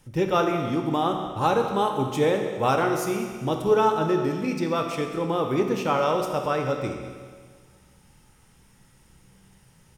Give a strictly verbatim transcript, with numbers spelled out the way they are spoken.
મધ્યકાલીન યુગમાં ભારતમાં ઉજ્જૈન, વારાણસી, મથુરા અને દિલ્હી જેવા ક્ષેત્રોમાં વેધશાળાઓ સ્થપાઈ હતી.